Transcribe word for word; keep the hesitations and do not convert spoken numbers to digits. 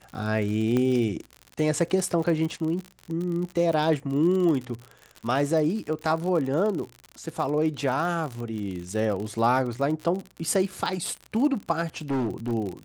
Aí tem essa questão que a gente não, in- não interage muito. Mas aí eu tava olhando, você falou aí de árvores, é, os lagos lá, então isso aí faz tudo parte do, do,